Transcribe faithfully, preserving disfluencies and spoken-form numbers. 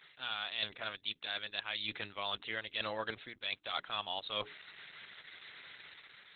uh, and kind of a deep dive into how you can volunteer. And again, Oregon Food Bank dot com also.